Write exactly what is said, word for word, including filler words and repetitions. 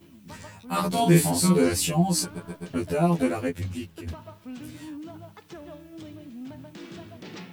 Ardent défenseur de la science, notard de la République.